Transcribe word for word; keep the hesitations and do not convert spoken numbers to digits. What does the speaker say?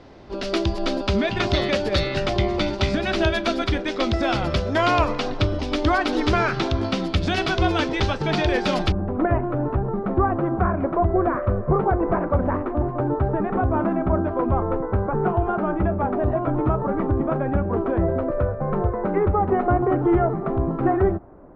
Maître Socket, je ne savais pas que tu étais comme ça. Non, toi tu mens. Je ne peux pas mentir parce que j'ai raison. Mais toi tu parles beaucoup là. Pourquoi tu parles comme ça? Ce n'est pas parler n'importe comment. Parce qu'on m'a vendu le parcelle et que tu m'as promis que tu vas gagner le procès. Il faut demander qui est. C'est lui.